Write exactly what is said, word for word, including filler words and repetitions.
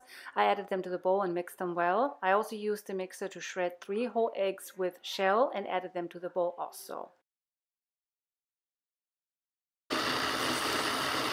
I added them to the bowl and mixed them well. I also used the mixer to shred three whole eggs with shell and added them to the bowl also.